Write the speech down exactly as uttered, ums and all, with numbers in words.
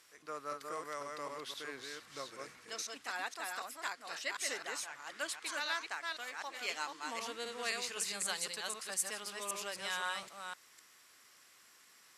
Dodatkowy autobus to jest dobry. Do szpitala to stąd, tak, to się przyda. Do szpitala tak, to popieram. Może by było jakieś rozwiązanie, tylko kwestia rozłożenia